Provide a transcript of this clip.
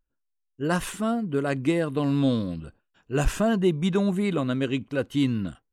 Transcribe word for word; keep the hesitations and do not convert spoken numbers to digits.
la fin de la guerre dans le monde, la fin des bidonvilles en Amérique latine,